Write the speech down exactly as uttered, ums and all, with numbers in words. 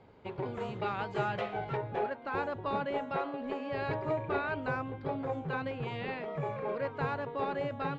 কুড়ি বাজারে ওরে তারপরে বান্ধিয়া খোপা নাম থুনুম তানে ওরে তারপরে